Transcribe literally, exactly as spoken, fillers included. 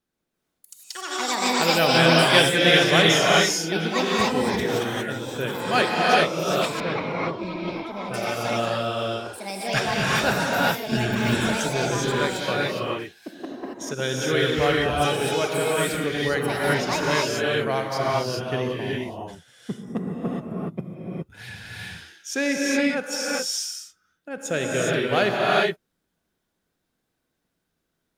I don't know, man. You guys give me advice? Get the people in here. Mike, Mike. Uh, Said I enjoy your podcast. I was watching Facebook where comparisons rocks and Hello Kitty. See, see, that's that's how you go through life.